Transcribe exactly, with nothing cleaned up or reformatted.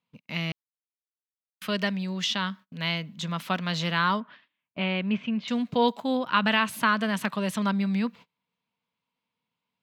Eh, fã da Miúcha, né, de uma forma geral, eh, me senti um pouco abraçada nessa coleção da Miu Miu